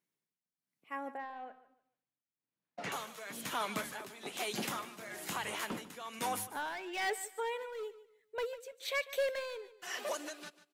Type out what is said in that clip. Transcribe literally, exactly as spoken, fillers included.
How about Converse, Converse, I really hate Converse. Oh yes, finally! My YouTube check came in!